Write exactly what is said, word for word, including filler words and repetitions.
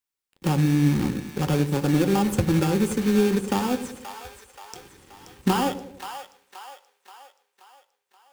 Dan wat we voor de Nederlandse en Belgische gegevens houdt. Maar